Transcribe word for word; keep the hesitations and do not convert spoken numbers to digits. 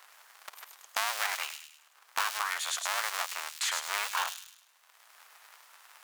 Already, Bob Myers is already looking to re-up